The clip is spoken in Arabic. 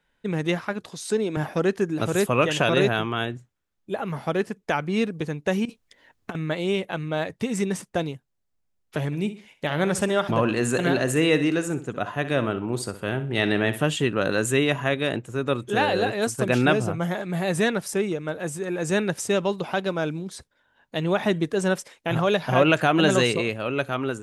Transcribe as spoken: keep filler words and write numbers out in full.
ما هي دي حاجة تخصني، ما هي حرية ما الحرية تتفرجش يعني عليها يا حرية. عم عادي. لا، ما حرية التعبير بتنتهي اما ايه، اما تأذي الناس التانية. فاهمني؟ يعني انا ثانية ما هو واحدة. الأز... انا الأذية دي لازم تبقى حاجة ملموسة، فاهم؟ يعني ما ينفعش يبقى الأذية حاجة انت تقدر ت... لا لا يا اسطى، مش لازم. تتجنبها. ما هي ما هي اذية نفسية. ما الأز... الاذية النفسية برضه حاجة ملموسة. يعني واحد بيتأذى نفسي، يعني ه- هقول لك هقول حاجة. لك عاملة انا لو زي ص... ايه، هقول لك عاملة